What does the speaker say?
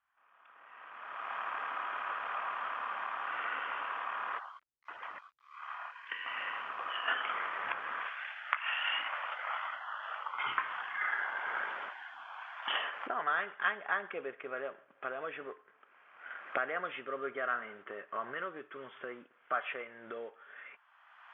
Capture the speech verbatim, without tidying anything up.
No, ma anche perché parliamo, parliamoci, parliamoci proprio chiaramente, a meno che tu non stai facendo